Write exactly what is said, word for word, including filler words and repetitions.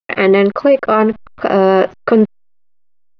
and then click on uh,